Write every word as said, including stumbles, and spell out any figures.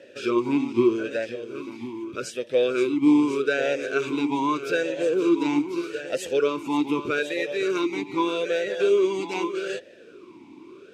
جاهل بودن پس و کاهل بودن، اهل باطل بودن، از خرافات و پلیدی همه کامل بودن.